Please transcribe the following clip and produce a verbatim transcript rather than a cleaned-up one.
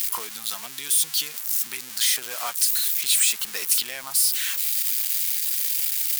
koyduğun zaman diyorsun ki beni dışarı artık hiçbir şekilde etkileyemez.